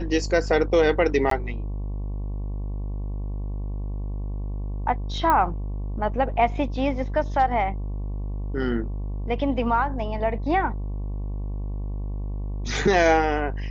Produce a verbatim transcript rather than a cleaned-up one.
जिसका सर तो है पर दिमाग नहीं। अच्छा, मतलब ऐसी चीज जिसका सर है हम्म लेकिन दिमाग नहीं है, लड़कियां।